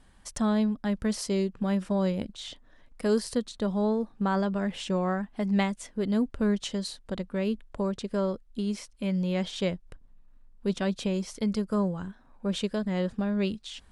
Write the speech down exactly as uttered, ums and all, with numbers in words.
This time I pursued my voyage, coasted the whole Malabar shore, and met with no purchase but a great Portugal East India ship, which I chased into Goa, where she got out of my reach.